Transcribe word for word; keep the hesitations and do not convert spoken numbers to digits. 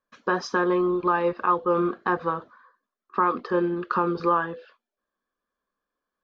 best-selling live album ever, Frampton Comes Live.